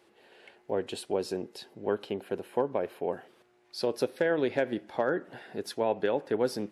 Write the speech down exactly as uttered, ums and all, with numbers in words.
or it just wasn't working for the four by four. So it's a fairly heavy part. It's well built. It wasn't